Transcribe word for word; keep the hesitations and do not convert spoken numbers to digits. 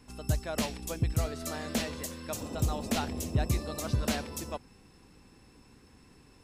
Стада коров, твой микро весь в майонезе, капуста на устах, я кинг, он рашный рэп, типа